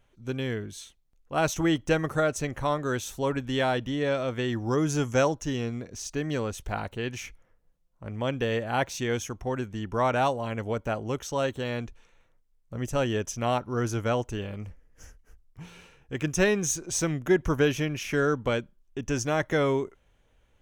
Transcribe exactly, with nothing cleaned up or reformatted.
the news. Last week, Democrats in Congress floated the idea of a Rooseveltian stimulus package. On Monday, Axios reported the broad outline of what that looks like, and let me tell you, it's not Rooseveltian. It contains some good provisions, sure, but it does not go